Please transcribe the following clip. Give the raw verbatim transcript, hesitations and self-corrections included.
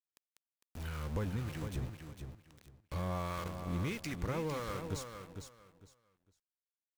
больным людям. А имеет ли право